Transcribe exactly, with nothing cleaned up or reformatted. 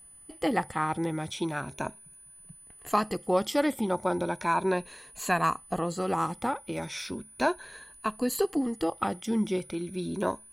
Mettete la carne macinata. Fate cuocere fino a quando la carne sarà rosolata e asciutta. A questo punto aggiungete il vino